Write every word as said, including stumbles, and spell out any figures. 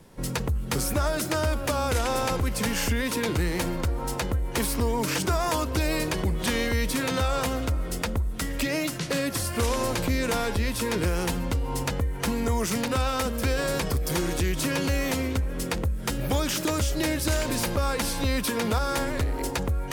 Знаю, знаю, пора быть решительным и вслух, что ты удивительна. Кинь эти строки родителям, нужен ответ утвердительный. Больше точно нельзя без пояснительной.